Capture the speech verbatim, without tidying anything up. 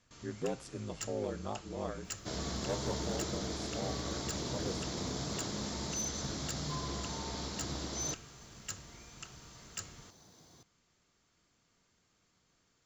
Your debts in the whole are not large, but the whole of a small part is troublesome.